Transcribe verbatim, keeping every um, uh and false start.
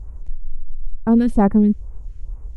on the sacraments